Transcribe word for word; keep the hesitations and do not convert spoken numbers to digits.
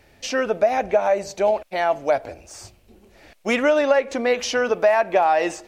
sure the bad guys don't have weapons. We'd really like to make sure the bad guys